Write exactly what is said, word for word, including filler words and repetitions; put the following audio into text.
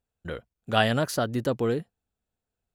गायनाक साथ दिता पळय.